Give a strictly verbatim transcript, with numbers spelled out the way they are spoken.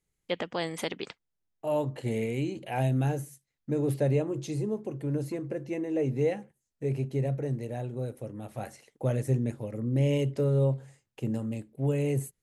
que te pueden servir. Ok, además me gustaría muchísimo porque uno siempre tiene la idea de que quiere aprender algo de forma fácil. ¿Cuál es el mejor método? Que no me cueste.